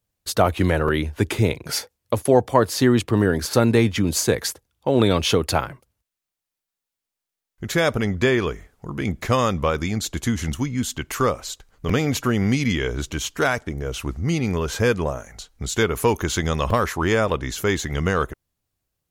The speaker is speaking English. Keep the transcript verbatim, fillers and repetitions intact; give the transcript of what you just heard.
documentary The Kings, a four-part series premiering Sunday, June sixth, only on Showtime. It's happening daily. We're being conned by the institutions we used to trust. The mainstream media is distracting us with meaningless headlines instead of focusing on the harsh realities facing America.